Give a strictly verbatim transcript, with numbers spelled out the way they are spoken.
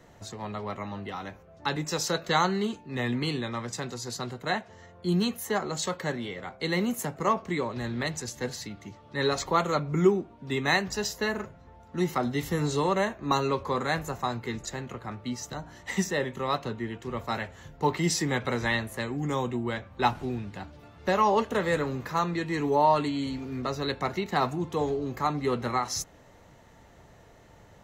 la seconda guerra mondiale. A diciassette anni, nel millenovecentosessantatré, inizia la sua carriera e la inizia proprio nel Manchester City. Nella squadra blu di Manchester lui fa il difensore, ma all'occorrenza fa anche il centrocampista e si è ritrovato addirittura a fare pochissime presenze, una o due, la punta. Però oltre ad avere un cambio di ruoli in base alle partite ha avuto un cambio drastico.